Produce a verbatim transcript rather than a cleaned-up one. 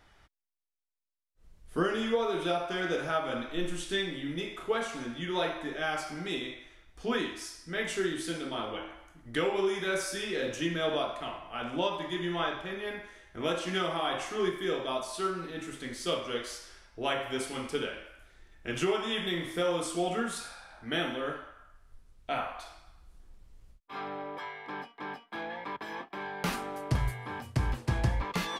For any of you others out there that have an interesting, unique question that you'd like to ask me, please make sure you send it my way. go elite s c at gmail dot com. I'd love to give you my opinion and let you know how I truly feel about certain interesting subjects like this one today. Enjoy the evening, fellow soldiers. Mandler out.